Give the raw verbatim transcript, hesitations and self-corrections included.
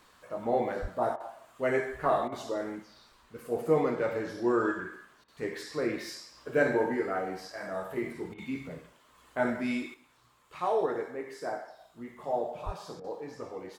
at the moment, but when it comes, when the fulfillment of his word takes place, then we'll realize and our faith will be deepened. And the power that makes that recall possible is the Holy